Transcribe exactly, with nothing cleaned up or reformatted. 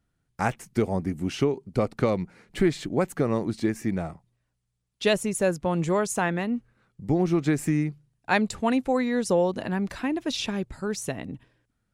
at the rendezvous show dot com. Trish, what's going on with Jessie now? Jessie says, bonjour, Simon. Bonjour, Jessie. I'm twenty-four years old, and I'm kind of a shy person.